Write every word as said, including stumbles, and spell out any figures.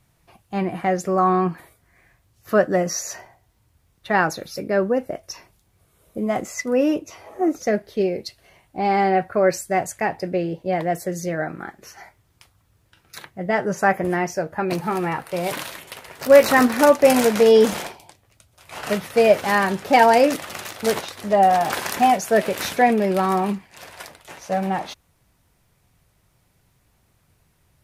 And it has long footless trousers to go with it. Isn't that sweet? That's so cute. And of course, that's got to be, yeah, that's a zero month. And that looks like a nice little coming home outfit, which I'm hoping would be, would fit um, Kelly, which the pants look extremely long. So I'm not sure.